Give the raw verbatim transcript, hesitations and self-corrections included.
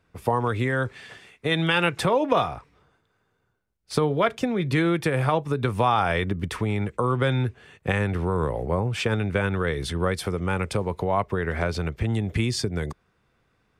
a farmer here in Manitoba. So what can we do to help the divide between urban and rural? Well, Shannon Van Raes, who writes for the Manitoba Cooperator, has an opinion piece in the